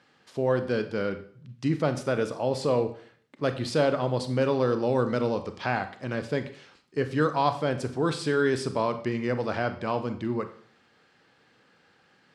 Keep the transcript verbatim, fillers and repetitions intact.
for the, the defense that is also, like you said, almost middle or lower middle of the pack. And I think if your offense, if we're serious about being able to have Dalvin do what